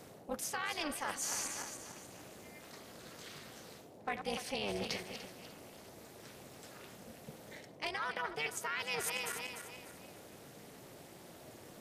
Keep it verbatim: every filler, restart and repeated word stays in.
would silence us, but they failed. And out of their silence,